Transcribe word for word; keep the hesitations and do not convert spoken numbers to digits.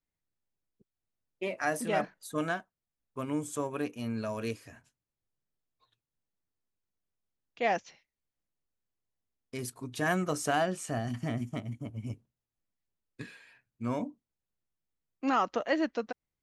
¿Qué hace una Ya. persona con un sobre en la oreja? ¿Qué hace? Escuchando salsa. ¿No? No, to- ese total.